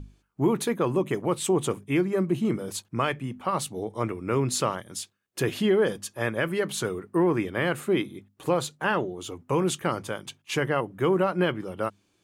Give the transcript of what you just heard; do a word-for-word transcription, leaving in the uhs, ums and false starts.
We'll take a look at what sorts of alien behemoths might be possible under known science. To hear it and every episode early and ad-free, plus hours of bonus content, check out go dot nebula dot com.